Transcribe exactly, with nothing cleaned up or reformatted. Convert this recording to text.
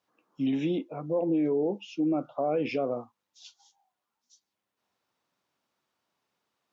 Il vit à Bornéo, Sumatra et Java.